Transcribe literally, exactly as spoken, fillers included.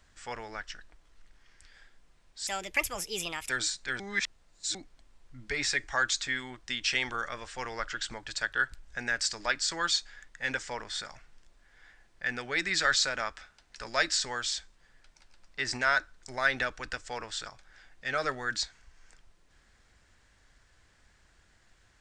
photoelectric. So the principle is easy enough. There's there's basic parts to the chamber of a photoelectric smoke detector, and that's the light source and a photocell. And the way these are set up, the light source is not lined up with the photocell. In other words,